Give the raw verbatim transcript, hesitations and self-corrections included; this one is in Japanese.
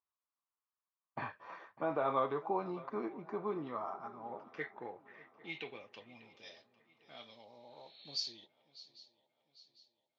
なんであの、旅行に行く行く分には、あの、結構いいとこだと思うので、あの、もし